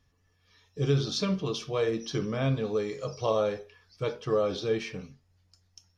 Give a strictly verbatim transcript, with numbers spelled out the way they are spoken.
It is the simplest way to manually apply vectorization.